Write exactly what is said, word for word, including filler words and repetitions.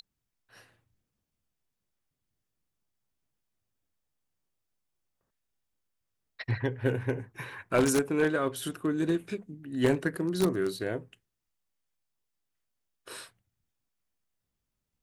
Abi zaten öyle absürt golleri hep yen takım biz oluyoruz ya.